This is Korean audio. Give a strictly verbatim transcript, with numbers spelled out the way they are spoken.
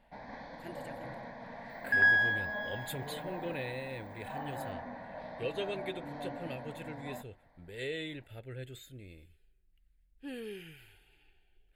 간다 간다. 그러고 보면 엄청 참은 거네. 우리 한 여사. 여자 관계도 복잡한 아버지를 위해서 매일 밥을 해줬으니. 음...